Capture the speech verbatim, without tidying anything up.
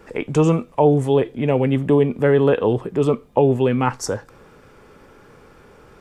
It doesn't overly, you know, when you're doing very little, it doesn't overly matter.